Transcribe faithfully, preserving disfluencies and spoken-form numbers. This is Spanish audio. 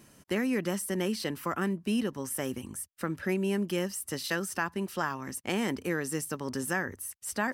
They're your destination for unbeatable savings, from premium gifts to show-stopping flowers and irresistible desserts. Start